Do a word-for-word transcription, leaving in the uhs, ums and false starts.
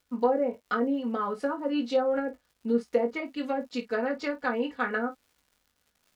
बरें, आनी मांसाहारी जेवणांत नुस्त्याचे किंवा चिकनाचे कांय खाणां?